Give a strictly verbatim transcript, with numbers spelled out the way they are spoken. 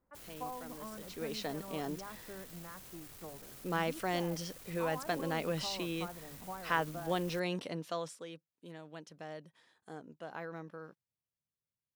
pain from this situation, and my friend who I'd spent the night with, she had one drink and fell asleep, you know, went to bed. Um, but I remember